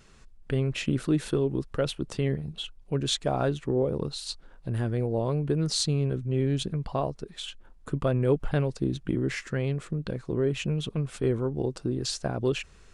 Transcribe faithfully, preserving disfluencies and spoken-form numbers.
being chiefly filled with Presbyterians or disguised royalists, and having long been the scene of news and politics, could by no penalties be restrained from declarations unfavorable to the established